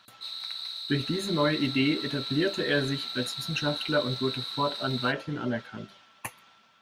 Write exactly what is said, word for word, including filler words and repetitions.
Durch diese neue Idee etablierte er sich als Wissenschaftler und wurde fortan weithin anerkannt.